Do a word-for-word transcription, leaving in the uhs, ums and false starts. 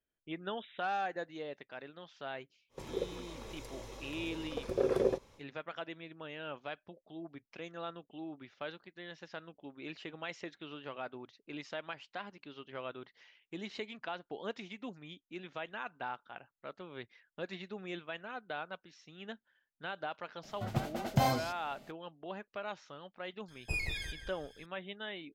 Ele não sai da dieta, cara, ele não sai. E, tipo, ele ele vai pra academia de manhã, vai pro clube, treina lá no clube, faz o que tem necessário no clube. Ele chega mais cedo que os outros jogadores, ele sai mais tarde que os outros jogadores. Ele chega em casa, pô, antes de dormir, ele vai nadar, cara, pra tu ver. Antes de dormir, ele vai nadar na piscina, nadar pra cansar o corpo, pra ter uma boa recuperação, pra ir dormir. Então, imagina aí,